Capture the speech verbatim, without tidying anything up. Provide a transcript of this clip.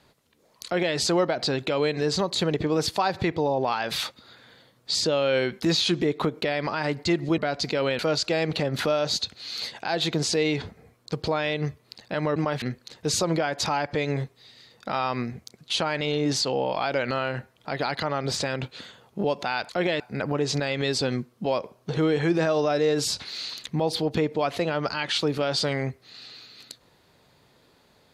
Okay, so we're about to go in. There's not too many people. There's five people alive. So this should be a quick game. I did win about to go in. First game came first. As you can see, the plane, and we're in my... There's some guy typing um, Chinese, or I don't know. I, I can't understand what that... Okay, what his name is and what who who the hell that is. Multiple people. I think I'm actually versing...